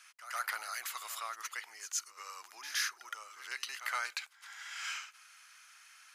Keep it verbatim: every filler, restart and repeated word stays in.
Gar keine einfache Frage. Sprechen wir jetzt über Wunsch oder Wirklichkeit?